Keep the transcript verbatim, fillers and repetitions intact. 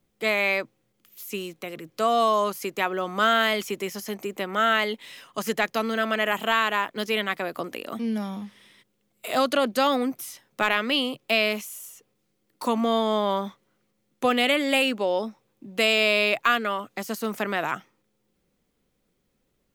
que si te gritó, si te habló mal, si te hizo sentirte mal, o si está actuando de una manera rara, no tiene nada que ver contigo. No. Otro don't para mí es como poner el label de, ah, no, eso es su enfermedad.